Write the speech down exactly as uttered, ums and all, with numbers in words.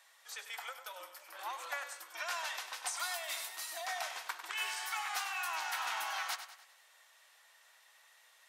Sehr viel Glück da unten. Auf geht's. drei, zwei, eins, viel Spaß!